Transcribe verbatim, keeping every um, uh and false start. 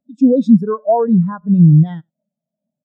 situations that are already happening now.